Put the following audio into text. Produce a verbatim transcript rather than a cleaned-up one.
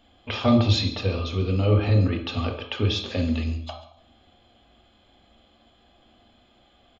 fantasy tales with an O. Henry type twist ending.